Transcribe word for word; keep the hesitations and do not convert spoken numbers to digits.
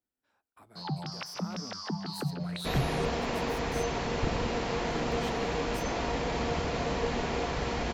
Aber in der Fahrbahn ist für meist